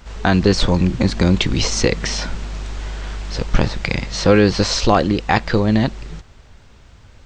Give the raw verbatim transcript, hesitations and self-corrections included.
and this one is going to be six. So press OK. So there's a slightly echo in it.